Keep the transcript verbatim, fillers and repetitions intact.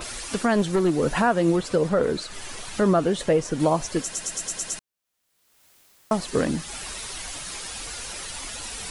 The friends really worth having were still hers. Her mother's face had lost its prospering.